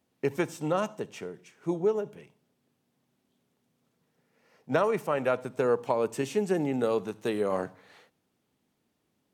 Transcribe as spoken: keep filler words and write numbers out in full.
If it's not the church, who will it be? Now we find out that there are politicians, and you know that they are